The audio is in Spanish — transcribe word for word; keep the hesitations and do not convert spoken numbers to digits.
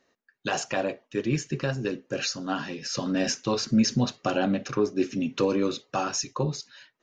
Las características del personaje son estos mismos parámetros definitorios básicos